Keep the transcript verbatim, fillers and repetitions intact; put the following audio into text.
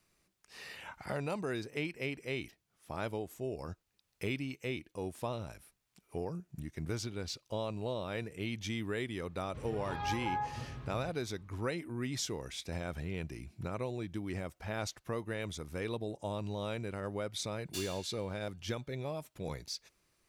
Our number is eight eight eight, five oh four, eight eight oh five. Or you can visit us online, a g radio dot org. Now, that is a great resource to have handy. Not only do we have past programs available online at our website, we also have jumping off points.